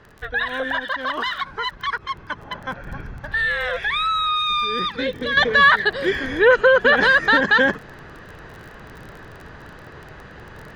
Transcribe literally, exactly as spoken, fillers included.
Me encanta.